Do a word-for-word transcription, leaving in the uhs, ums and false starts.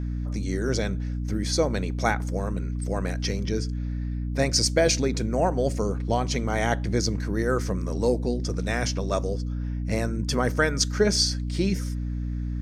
the years and through so many platform and format changes. Thanks especially to Normal for launching my activism career from the local to the national levels, and to my friends Chris, Keith,